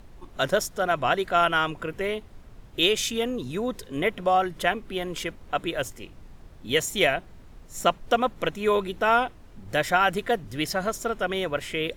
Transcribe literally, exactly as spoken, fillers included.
अधस्तनबालिकानां कृते Asian youth netball championship अपि अस्ति, यस्य सप्तमप्रतियोगिता दशाधिकद्विसहस्रतमे वर्षे